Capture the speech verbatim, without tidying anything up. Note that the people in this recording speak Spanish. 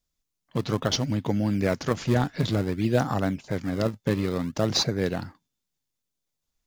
Otro caso muy común de atrofia es la debida a la enfermedad periodontal severa.